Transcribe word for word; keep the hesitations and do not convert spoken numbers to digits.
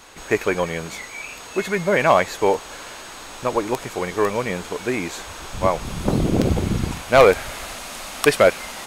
pickling onions, which have been very nice, but not what you're looking for when you're growing onions. But these, wow. Now then, this made.